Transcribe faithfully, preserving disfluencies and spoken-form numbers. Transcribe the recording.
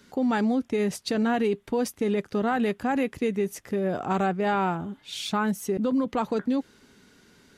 cu mai multe scenarii post-electorale, care credeți că ar avea șanse? Domnul Plahotniuc?